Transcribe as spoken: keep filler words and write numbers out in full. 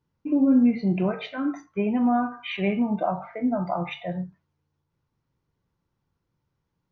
Prüfungen müssen Deutschland, Dänemark, Schweden und auch Finnland ausstellen.